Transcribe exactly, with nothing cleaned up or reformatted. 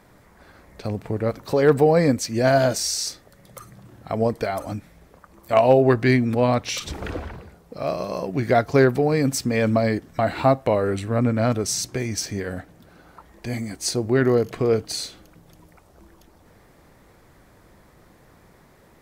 Teleport out. Clairvoyance. Yes. I want that one. Oh, we're being watched. Oh, we got clairvoyance, man. My, my hotbar is running out of space here. Dang it. So where do I put...